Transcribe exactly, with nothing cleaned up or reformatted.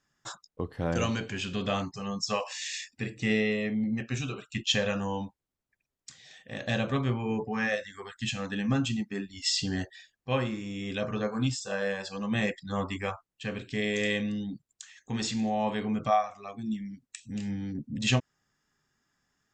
Ok. Però mi è piaciuto tanto, non so, perché mi è piaciuto perché c'erano, eh, era proprio po- poetico, perché c'erano delle immagini bellissime. Poi la protagonista è, secondo me, ipnotica, cioè perché mh, come si muove, come parla, quindi mh, diciamo